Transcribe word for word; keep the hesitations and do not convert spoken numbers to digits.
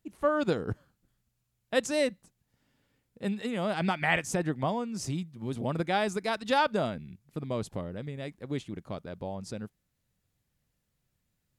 further. That's it. And, you know, I'm not mad at Cedric Mullins. He was one of the guys that got the job done for the most part. I mean, I, I wish you would have caught that ball in center.